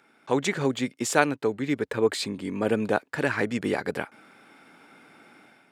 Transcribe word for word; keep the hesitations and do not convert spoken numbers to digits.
ꯍꯧꯖꯤꯛ ꯍꯧꯖꯤꯛ ꯏꯁꯥꯅ ꯇꯧꯕꯤꯔꯤꯕ ꯊꯕꯛꯁꯤꯡꯒꯤ ꯃꯔꯝꯗ ꯈꯔ ꯍꯥꯏꯕꯤꯕ ꯌꯥꯒꯗ꯭ꯔꯥ?